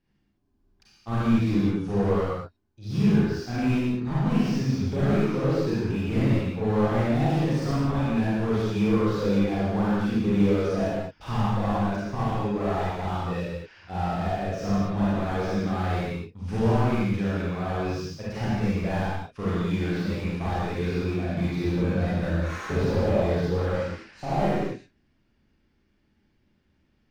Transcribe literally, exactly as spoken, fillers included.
on YouTube for years. I mean, probably since very close to the beginning, or I imagine at some point in that first year or so you have one or two videos that pop up. That's probably where I found it uh, at some point when I was in my vlogging journey, when I was attempting that for years, making five videos a week on YouTube, and then there was a whole year's work. So I